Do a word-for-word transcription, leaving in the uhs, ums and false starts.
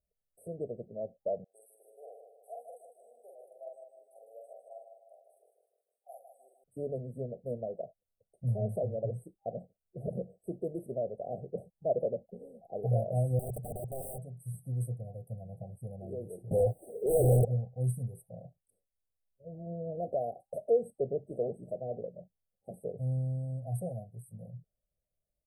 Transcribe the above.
住んでた時もあったんですけど、じゅうねん、にじゅうねんまえだ。関西にはなんかあの出店できてないのか、あなるほど。あれは、知識不足なだけなのかもしれないですけど、美味しいんですか？うーん、なんか、美味しくてどっちが美味しいかなぐらいの発想です。うーん、あ、そうなんですね。